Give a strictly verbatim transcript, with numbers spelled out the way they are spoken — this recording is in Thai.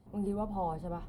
มึงคิดว่าพอใช่ปะ